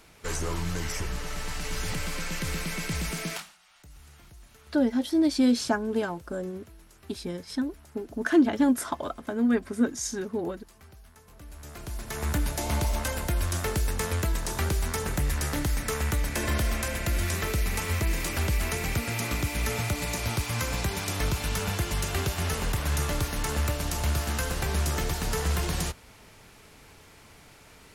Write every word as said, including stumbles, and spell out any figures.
对，它就是那些香料跟一些香，我我看起来像草啦，反正我也不是很识货。